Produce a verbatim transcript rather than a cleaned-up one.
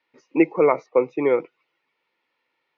Nicholas continued.